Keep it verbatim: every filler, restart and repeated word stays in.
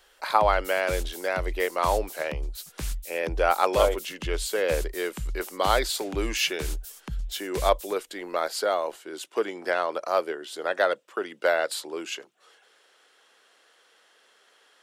how I manage and navigate my own pains. And uh, I love right. what you just said. If if my solution to uplifting myself is putting down others, then I got a pretty bad solution.